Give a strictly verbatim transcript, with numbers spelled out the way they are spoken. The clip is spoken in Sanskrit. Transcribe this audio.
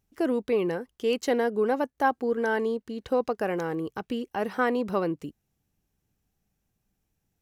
वैकल्पिकरूपेण, केचन गुणवत्तापूर्णानि पीठोपकरणानि अपि अर्हानि भवन्ति।